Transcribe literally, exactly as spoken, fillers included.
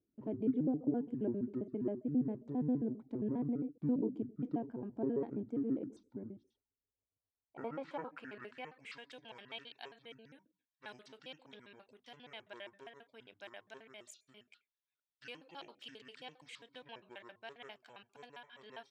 hukadiriwa kuwa kilomita thelathini na tano nukta nane tu ukipita Kampala Entebbe Express. Endesha ukielekea kushoto mwa Nile Avenue na utokee kwenye makutano ya barabara kwenye barabara ya Snake. Geuka ukielekea kushoto mwa barabara ya Kampala halafu